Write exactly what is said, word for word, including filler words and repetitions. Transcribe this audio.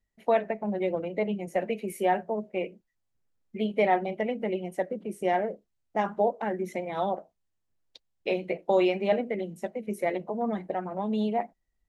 fuerte cuando llegó la inteligencia artificial, porque literalmente la inteligencia artificial tapó al diseñador. Este, hoy en día la inteligencia artificial es como nuestra mano amiga